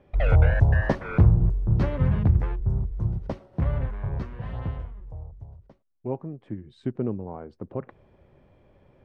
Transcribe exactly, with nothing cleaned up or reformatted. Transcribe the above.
Welcome to Supernormalized, the podcast.